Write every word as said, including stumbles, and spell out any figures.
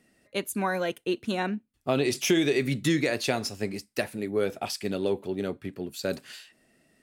it's more like eight p.m. And it's true that if you do get a chance, I think it's definitely worth asking a local. You know, people have said